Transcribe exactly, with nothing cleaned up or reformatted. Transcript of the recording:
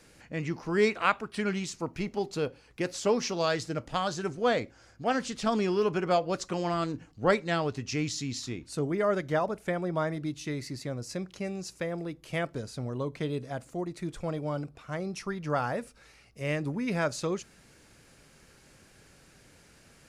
and you create opportunities for people to get socialized in a positive way. Why don't you tell me a little bit about what's going on right now at the J C C? So we are the Galbert Family Miami Beach J C C on the Simpkins Family Campus, and we're located at forty-two twenty-one Pine Tree Drive, and we have social